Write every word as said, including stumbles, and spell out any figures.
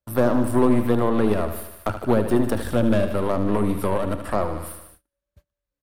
fe am flwyddyn o leiaf, ac wedyn dechrau meddwl am lwyddo yn y prawf.